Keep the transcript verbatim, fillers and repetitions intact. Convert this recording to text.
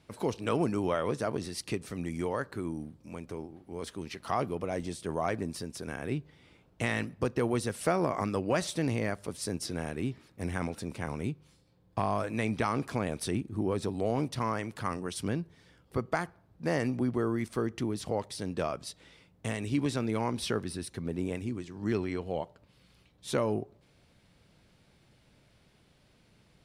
Of course, no one knew who I was. I was this kid from New York who went to law school in Chicago, but I just arrived in Cincinnati. And but there was a fella on the western half of Cincinnati in Hamilton County uh, named Don Clancy, who was a longtime congressman. But back then, we were referred to as hawks and doves. And he was on the Armed Services Committee, and he was really a hawk. So